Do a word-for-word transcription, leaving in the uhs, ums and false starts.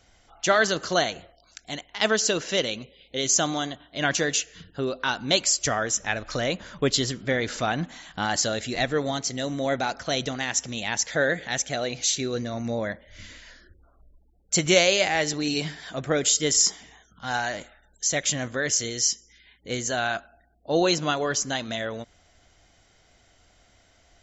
Jars of clay. And ever so fitting, it is someone in our church who uh, makes jars out of clay, which is very fun. Uh, so if you ever want to know more about clay, don't ask me. Ask her. Ask Kelly. She will know more. Today, as we approach this uh, section of verses, is uh, always my worst nightmare.